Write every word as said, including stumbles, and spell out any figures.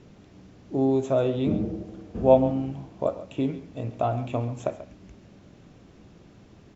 Wu Tsai Yen Wong Hung Khim and Tan Keong Saik